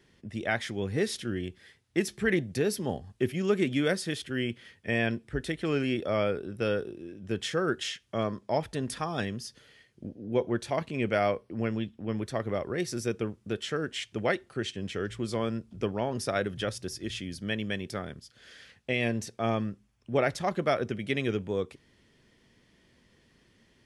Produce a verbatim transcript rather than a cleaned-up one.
the actual history, it's pretty dismal. If you look at U S history, and particularly uh, the the church, um, oftentimes what we're talking about when we when we talk about race is that the the church, the white Christian church, was on the wrong side of justice issues many, many times. And um, what I talk about at the beginning of the book